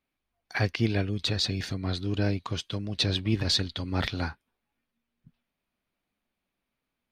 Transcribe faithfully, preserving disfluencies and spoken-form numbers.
Aquí la lucha se hizo más dura y costó muchas vidas el tomarla.